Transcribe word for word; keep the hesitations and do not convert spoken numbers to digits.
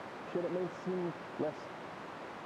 Should it may seem less